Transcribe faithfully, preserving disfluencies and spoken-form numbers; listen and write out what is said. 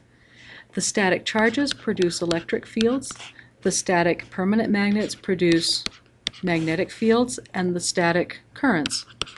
The static charges produce electric fields, the static permanent magnets produce magnetic fields, and the static currents